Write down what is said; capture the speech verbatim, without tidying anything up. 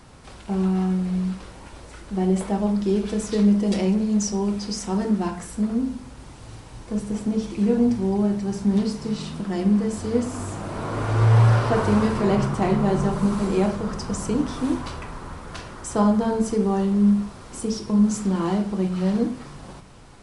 ähm, weil es darum geht, dass wir mit den Engeln so zusammenwachsen, dass das nicht irgendwo etwas mystisch Fremdes ist, vor dem wir vielleicht teilweise auch noch in Ehrfurcht versinken, sondern sie wollen sich uns nahe bringen